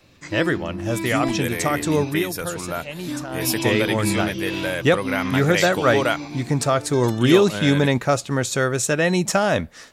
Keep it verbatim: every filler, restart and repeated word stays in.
Everyone has the option to talk to a real person anytime, day or night. Yep, you heard that right. You can talk to a real human in customer service at any time.